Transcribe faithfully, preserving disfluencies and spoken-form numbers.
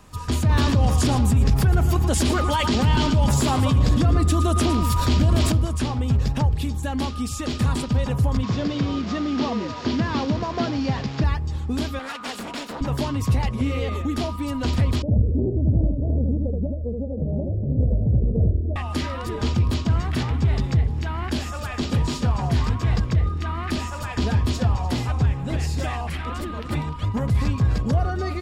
Sound off, chumsy. Finna flip the script like round off, summy. Yummy to the tooth, bitter to the tummy. Help keeps that monkey shit constipated for me. Jimmy, Jimmy Rummy. Now where my money at? Fat, living like that's the funniest cat. Yeah, we both be in the paper.